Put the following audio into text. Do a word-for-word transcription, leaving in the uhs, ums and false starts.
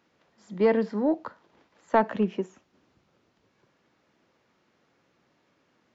сберзвук сакрифис